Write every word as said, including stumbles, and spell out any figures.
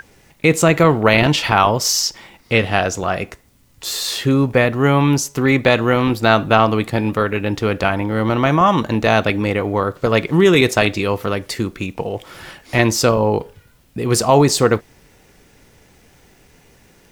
It's like a ranch house. It has like two bedrooms, three bedrooms. Now, now that we converted into a dining room, and my mom and dad like made it work, but like really it's ideal for like two people. And so it was always sort of